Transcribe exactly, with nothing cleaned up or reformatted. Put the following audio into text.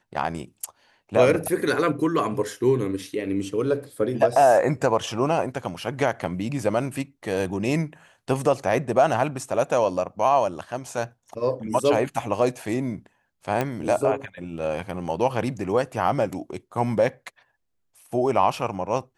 يعني لا م- غيرت فكر العالم كله عن برشلونة، مش يعني مش هقول لك الفريق بس. لا انت برشلونة، انت كمشجع كان بيجي زمان فيك جونين تفضل تعد بقى، انا هلبس ثلاثة ولا أربعة ولا خمسة، اه الماتش هيفتح بالظبط. لغاية فين؟ فاهم؟ لا بالظبط. كان ال... كان الموضوع غريب. دلوقتي عملوا الكومباك فوق العشر مرات.